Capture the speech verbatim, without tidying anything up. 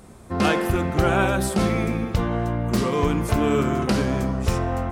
Like the grass we grow and flourish.